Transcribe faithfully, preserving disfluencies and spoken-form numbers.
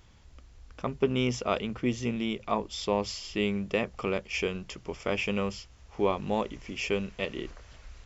companies are increasingly outsourcing debt collection to professionals who are more efficient at it